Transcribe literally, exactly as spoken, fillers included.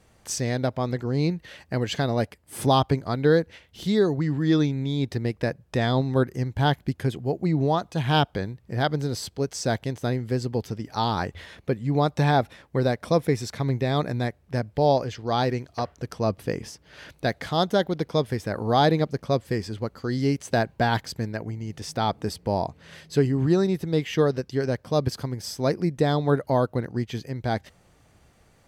sand up on the green and we're just kind of like flopping under it. Here, we really need to make that downward impact because what we want to happen, it happens in a split second. It's not even visible to the eye, but you want to have where that club face is coming down and that, that ball is riding up the club face. That contact with the club face, that riding up the club face is what creates that backspin that we need to stop this ball. So you really need to make sure that your, that club is coming slightly downward arc when it reaches impact.